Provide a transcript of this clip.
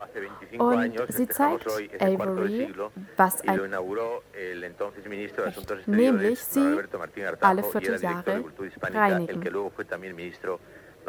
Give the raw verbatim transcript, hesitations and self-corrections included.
Und sie zeigt Avery, was ein nämlich sie alle Vierteljahre reinigen.